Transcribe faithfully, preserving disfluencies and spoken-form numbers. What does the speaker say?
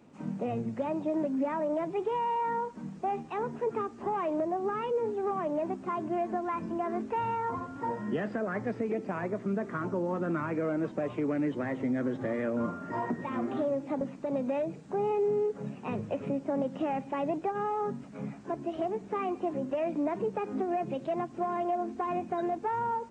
There's grandeur in the growling of the gale. There's eloquent outpouring when the lion is roaring and the tiger is the lashing of his tail. Yes, I like to see a tiger from the Congo or the Niger, and especially when he's lashing of his tail. Thou canst have a splendid grin, and issues only terrify the dogs. But to hit a scientific, there's nothing that's terrific in a flying of a spider thunderbolt.